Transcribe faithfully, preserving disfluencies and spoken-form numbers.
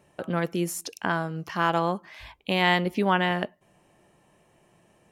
Northeast um, Paddle. And if you want to